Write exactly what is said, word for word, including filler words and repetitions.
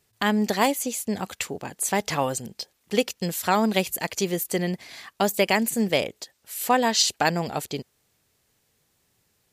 Am dreißigsten Oktober zweitausend blickten Frauenrechtsaktivistinnen aus der ganzen Welt voller Spannung auf den